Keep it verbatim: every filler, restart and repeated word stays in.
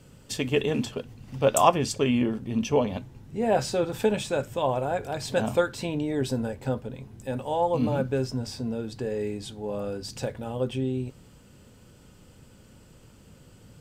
to get into it. But obviously you're enjoying it. Yeah, so to finish that thought, I, I spent yeah. thirteen years in that company, and all of mm-hmm. my business in those days was technology.